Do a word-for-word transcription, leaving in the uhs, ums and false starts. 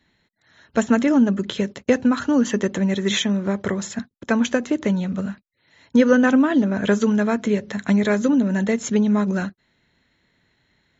Посмотрела на букет и отмахнулась от этого неразрешимого вопроса, потому что ответа не было. Не было нормального, разумного ответа, а неразумного надать себе не могла.